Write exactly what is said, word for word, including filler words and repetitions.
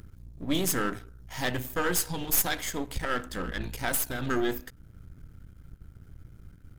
Wizard had the first homosexual character and cast member with